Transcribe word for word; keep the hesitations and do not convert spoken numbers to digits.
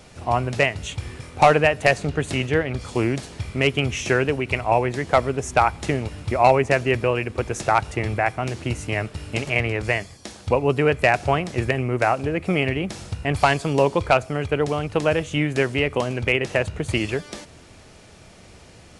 on the bench. Part of that testing procedure includes making sure that we can always recover the stock tune. You always have the ability to put the stock tune back on the P C M in any event. What we'll do at that point is then move out into the community and find some local customers that are willing to let us use their vehicle in the beta test procedure.